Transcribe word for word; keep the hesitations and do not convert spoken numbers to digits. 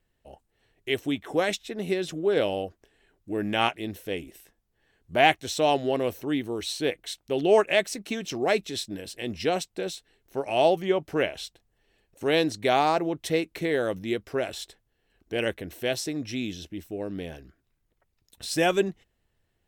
If we question his will, we're not in faith. Back to Psalm one oh three, verse six. The Lord executes righteousness and justice for all the oppressed. Friends, God will take care of the oppressed that are confessing Jesus before men. Seven,